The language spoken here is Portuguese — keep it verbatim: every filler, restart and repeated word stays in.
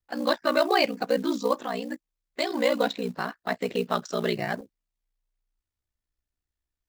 Eu não gosto de lavar o banheiro, o cabelo dos outros ainda. Tem o meu, eu gosto de limpar. Vai ter que limpar, que sou obrigado.